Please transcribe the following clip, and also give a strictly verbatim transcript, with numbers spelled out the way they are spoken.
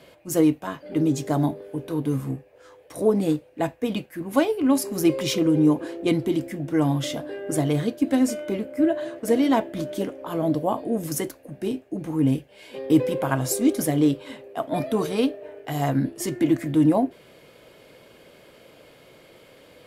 vous n'avez pas de médicaments autour de vous. Prenez la pellicule. Vous voyez, lorsque vous épluchez l'oignon, il y a une pellicule blanche. Vous allez récupérer cette pellicule, vous allez l'appliquer à l'endroit où vous êtes coupé ou brûlé. Et puis par la suite, vous allez entourer euh, cette pellicule d'oignon